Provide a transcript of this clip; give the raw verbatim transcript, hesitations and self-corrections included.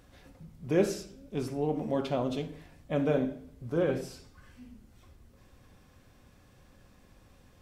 This is a little bit more challenging. And then this